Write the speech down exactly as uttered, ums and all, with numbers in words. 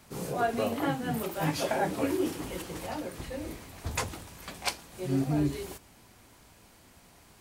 Well, I mean, have them with backup, exactly. We need to get together too. You know, mm-hmm.